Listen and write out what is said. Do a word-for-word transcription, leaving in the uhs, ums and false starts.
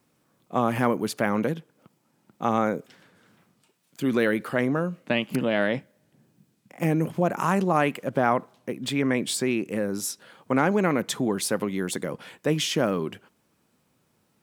uh, how it was founded uh, through Larry Kramer. Thank you, Larry. And what I like about G M H C is when I went on a tour several years ago, they showed